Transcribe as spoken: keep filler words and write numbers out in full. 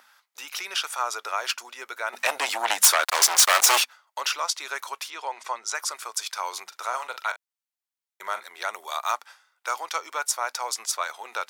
Die klinische Phase drei Studie begann Ende Juli zweitausendzwanzig und schloss die Rekrutierung von sechsundvierzigtausenddreihundert Teilnehmern im Januar ab, darunter über zweitausendzweihundert